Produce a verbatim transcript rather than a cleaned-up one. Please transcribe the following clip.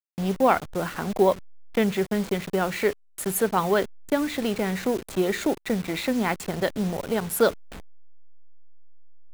尼泊尔和韩国。政治分析人士表示，此次访问将是栗战书结束政治生涯前的一抹亮色。